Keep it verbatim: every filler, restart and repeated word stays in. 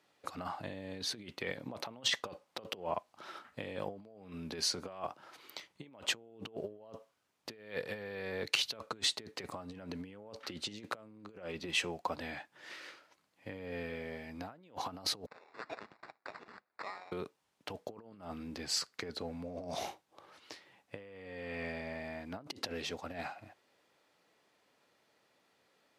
かな、えー、過ぎて、まあ、楽しかったとは、えー、思うんですが、今ちょうど終わって、えー、帰宅してって感じなんで、見終わっていちじかんぐらいでしょうかね。えー、何を話そうというところなんですけども、えー、なんて言ったらいいでしょうかね。